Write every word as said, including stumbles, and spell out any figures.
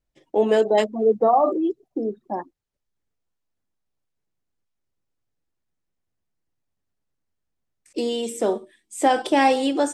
O meu dói quando dobra e estica. Isso. Só que aí você